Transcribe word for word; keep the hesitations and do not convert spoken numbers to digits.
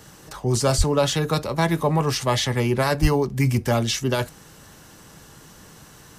Hozzászólásaikat várjuk a Marosvásárhelyi Rádió digitális világ